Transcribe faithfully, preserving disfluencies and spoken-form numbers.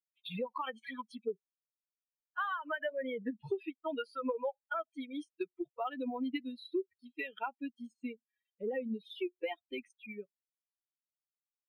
Je vais encore la distraire un petit peu. Ah, Madame Ollier, profitons de ce moment intimiste pour parler de mon idée de soupe qui fait rapetisser. Elle a une super texture.